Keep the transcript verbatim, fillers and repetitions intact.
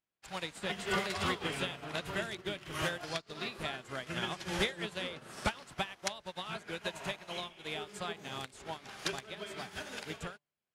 twenty-six, twenty-three percent. That's very good compared to what the league has right now. Here is a bounce back off of Osgood that's taken along to the outside now and swung by Getzlaff. Return.